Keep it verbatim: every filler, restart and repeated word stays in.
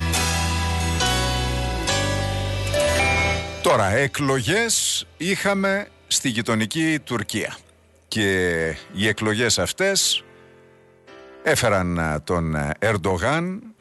Τώρα, εκλογές είχαμε στη γειτονική Τουρκία και οι εκλογές αυτές έφεραν τον Ερντογάν